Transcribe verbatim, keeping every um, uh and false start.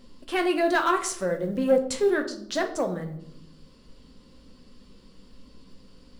Can he go to Oxford and be a tutor to gentlemen?